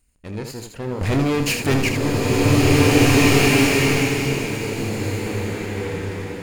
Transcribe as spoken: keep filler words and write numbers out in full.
And this is Colonel Henry H. Finch.